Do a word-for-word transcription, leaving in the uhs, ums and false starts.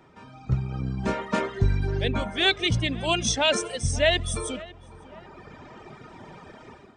Wenn du wirklich den Wunsch hast, es selbst zu